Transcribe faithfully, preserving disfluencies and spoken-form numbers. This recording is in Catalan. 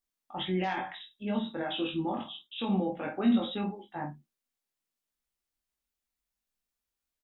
Els llacs i els braços morts són molt freqüents al seu voltant.